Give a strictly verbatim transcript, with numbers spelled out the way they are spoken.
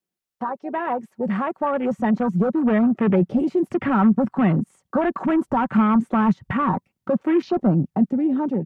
Pack your bags with high-quality essentials you'll be wearing for vacations to come with Quince. Go to quince dot com slash pack for free shipping and three hundred